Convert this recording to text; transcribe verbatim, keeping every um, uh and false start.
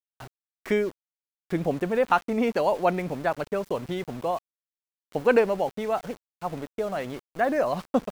คือถึงผมจะไม่ได้พักที่นี่แต่ว่าวันหนึ่งผมอยากมาเที่ยวสวนพี่ผมก็ผมก็เดินมาบอกพี่ว่าเฮ้ยพาผมไปเที่ยวหน่อยอย่างนี้ได้ด้วยเหรอ